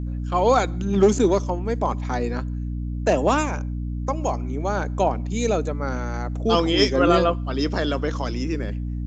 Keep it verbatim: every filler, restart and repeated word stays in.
เขาอ่ะรู้สึกว่าเขาไม่ปลอดภัยนะแต่ว่าต้องบอกงี้ว่าก่อนที่เราจะมาพูดเอางี้เวลาเราขอลี้ภัยเราไปขอลี้ที่ไหน